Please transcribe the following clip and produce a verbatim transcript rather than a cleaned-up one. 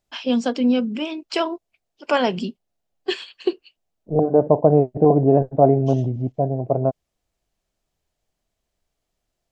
Ah, yang satunya bencong. Apalagi? Ya udah pokoknya itu kejadian paling menjijikan yang pernah